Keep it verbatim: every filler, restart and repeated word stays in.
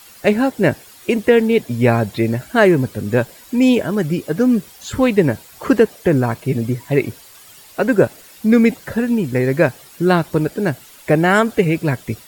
ꯑꯩꯍꯥꯛꯅ ꯏꯟꯇꯔꯅꯦꯠ ꯌꯥꯗ꯭ꯔꯦꯅ ꯍꯥꯏꯕ ꯃꯇꯝꯗ ꯃꯤ ꯑꯃꯗꯤ ꯑꯗꯨꯝ ꯁꯣꯏꯗꯅ ꯈꯨꯗꯛꯇ ꯂꯥꯛꯀꯦꯅꯗꯤ ꯍꯥꯏꯔꯛꯏ, ꯑꯗꯨꯒ ꯅꯨꯃꯤꯠ ꯈꯔꯅꯤ ꯂꯩꯔꯒ ꯂꯥꯛꯄ ꯅꯠꯇꯅ ꯀꯅꯥꯝꯇ ꯍꯦꯛ ꯂꯥꯛꯇꯦ꯫